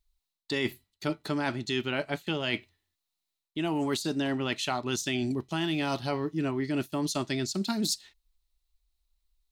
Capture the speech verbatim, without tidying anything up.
Dave, come, come at me, dude. But I, I feel like, you know, when we're sitting there and we're like shot listing, we're planning out how we're, you know, we're going to film something. And sometimes